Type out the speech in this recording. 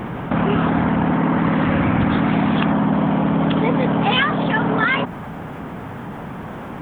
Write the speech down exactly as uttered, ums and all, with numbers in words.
This is Air Show Live.